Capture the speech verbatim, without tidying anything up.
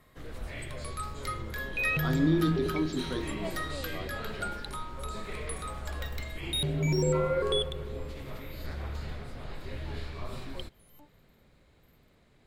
I needed to concentrate more.